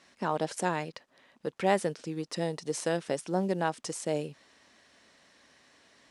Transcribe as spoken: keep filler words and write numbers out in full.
out of sight, but presently returned to the surface long enough to say,